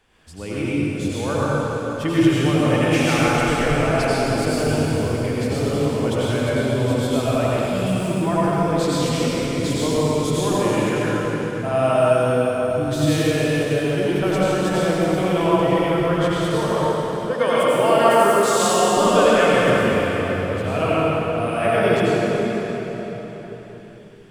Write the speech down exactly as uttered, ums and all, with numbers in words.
Lady in the store. She was just one of many shoppers to get last and stuff like marketplaces. She spoke to the store manager, uh, who said that many customers have been coming all day to purchase the store. They're going for water, fruit, salt, a little bit of everything. So I don't know. Uh, everything's good.